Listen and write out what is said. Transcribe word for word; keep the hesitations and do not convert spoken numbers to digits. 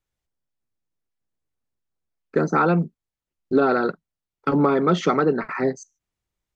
كاس عالم. لا لا لا، هم هيمشوا عماد النحاس.